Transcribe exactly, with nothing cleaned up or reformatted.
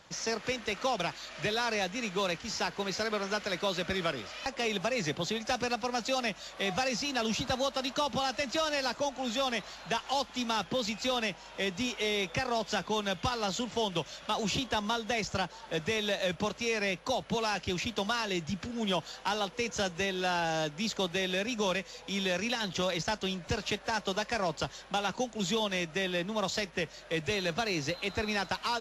serpente e cobra dell'area di rigore. Chissà come sarebbero andate le cose per il Varese. Anche il Varese, possibilità per la formazione eh, varesina, l'uscita vuota di Coppola, attenzione, la conclusione da ottima posizione eh, di eh, Carrozza con palla sul fondo, ma uscita maldestra eh, del eh, portiere Coppola, che è uscito male di pugno all'altezza del uh, disco del rigore. Il rilancio è stato intercettato da Carrozza, ma la conclusione del numero sette eh, del Varese è terminata a